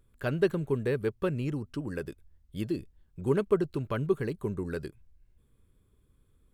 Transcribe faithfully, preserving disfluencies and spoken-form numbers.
கந்தகம் கொண்ட வெப்ப நீரூற்று உள்ளது, இது குணப்படுத்தும் பண்புகளைக் கொண்டுள்ளது.